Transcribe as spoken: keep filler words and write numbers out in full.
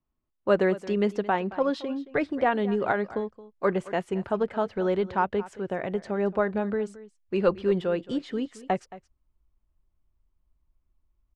Whether it's demystifying publishing, breaking down a new article, or discussing public health-related topics with our editorial board members, we hope you enjoy each week's exercise.